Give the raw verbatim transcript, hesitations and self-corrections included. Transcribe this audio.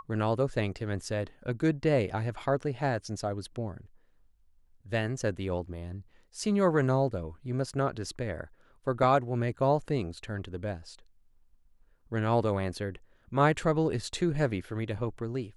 Rinaldo thanked him and said, "A good day I have hardly had since I was born." Then said the old man, "Signor Rinaldo, you must not despair, for God will make all things turn to the best." Rinaldo answered, "My trouble is too heavy for me to hope relief.